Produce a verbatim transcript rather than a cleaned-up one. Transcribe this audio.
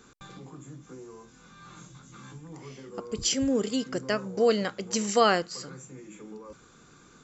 а почему рико так больно одеваются